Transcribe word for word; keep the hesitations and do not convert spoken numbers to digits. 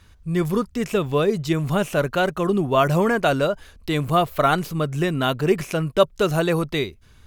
निवृत्तीचं वय जेव्हा सरकारकडून वाढवण्यात आलं तेव्हा फ्रान्समधले नागरिक संतप्त झाले होते.